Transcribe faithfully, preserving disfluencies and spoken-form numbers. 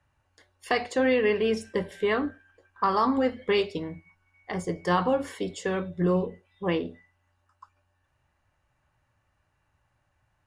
Factory released the film, along with "Breaking", as a double-feature Blu-ray.